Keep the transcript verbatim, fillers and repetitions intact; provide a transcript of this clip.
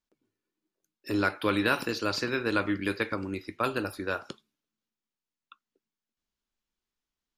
En la actualidad es la sede de la Biblioteca Municipal de la ciudad.